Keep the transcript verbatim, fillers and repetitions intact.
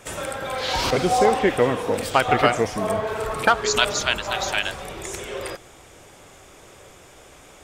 Where does C O K coming from? Sniper train. Copy. Sniper train, sniper train.